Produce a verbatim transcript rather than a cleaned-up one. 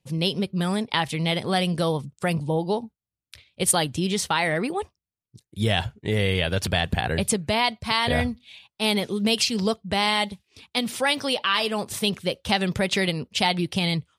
Nate McMillan after net- letting go of Frank Vogel. It's like, do you just fire everyone? Yeah, yeah, yeah, yeah. That's a bad pattern. It's a bad pattern, yeah. And it makes you look bad. And frankly, I don't think that Kevin Pritchard and Chad Buchanan